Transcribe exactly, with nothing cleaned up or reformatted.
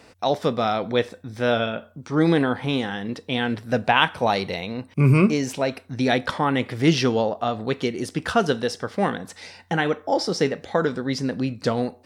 Elphaba with the broom in her hand and the backlighting mm-hmm. is like the iconic visual of Wicked is because of this performance. And I would also say that part of the reason that we don't